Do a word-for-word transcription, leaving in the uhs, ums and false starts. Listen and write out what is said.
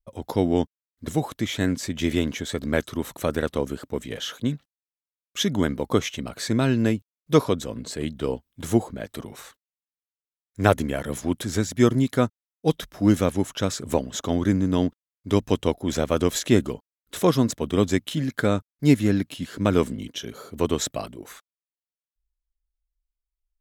około dwa tysiące dziewięćset metrów kwadratowych powierzchni, przy głębokości maksymalnej dochodzącej do dwóch metrów. Nadmiar wód ze zbiornika odpływa wówczas wąską rynną do potoku Zawadowskiego, tworząc po drodze kilka niewielkich malowniczych wodospadów.